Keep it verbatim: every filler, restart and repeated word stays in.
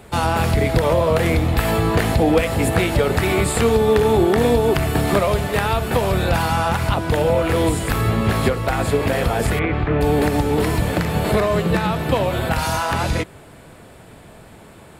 Γρηγόρη που έχεις τη γιορτή σου, χρόνια πολλά από όλους γιορτάζουμε μαζί σου. Χρόνια πολλά.